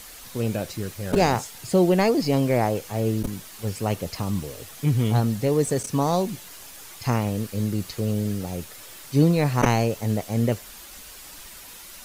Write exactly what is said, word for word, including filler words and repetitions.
explain that to your parents. Yeah. So when I was younger, I, I was like a tomboy. Mm-hmm. Um, there was a small time in between like junior high and the end of